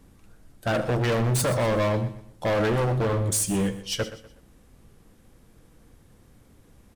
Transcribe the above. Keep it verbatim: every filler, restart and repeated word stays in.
در اقیانوس آرام، قاره اقیانوسیه شکل